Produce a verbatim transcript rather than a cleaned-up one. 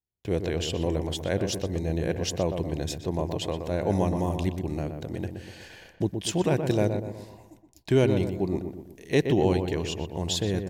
työtä, jossa on olemassa edustaminen ja edustautuminen sit omalta osalta ja oman maan lipun näyttäminen. Mutta suurlähettilään työn niin kun etuoikeus on, on se, että